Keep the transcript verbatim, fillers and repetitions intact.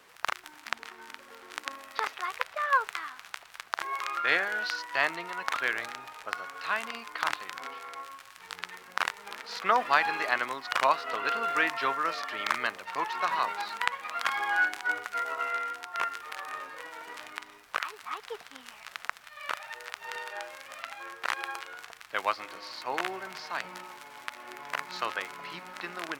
Just like a doll's house. There, standing in a clearing, was a tiny cottage. Snow White and the animals crossed a little bridge over a stream and approached the house. I like it here. There wasn't a soul in sight, so they peeped in the window.